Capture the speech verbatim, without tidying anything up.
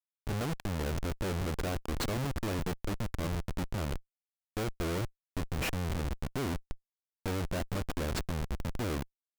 The notion is that they will attach so much labor to the funds to become it. Therefore, if the machine is complete, there is that much less funds to complete.